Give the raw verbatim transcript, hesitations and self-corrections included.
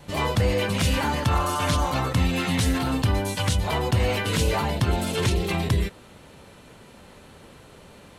Oh baby, I love you. Oh baby, I need you.